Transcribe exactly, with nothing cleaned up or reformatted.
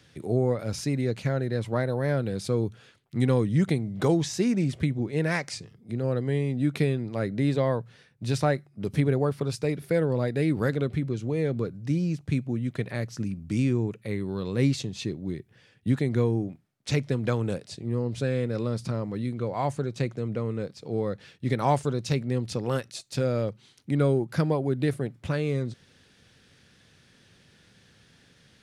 or a city or county that's right around there. So, you know, you can go see these people in action. You know what I mean? You can, like, these are just like the people that work for the state and federal, like they regular people as well, but these people you can actually build a relationship with. You can go take them donuts, you know what I'm saying, at lunchtime, or you can go offer to take them donuts, or you can offer to take them to lunch to, you know, come up with different plans.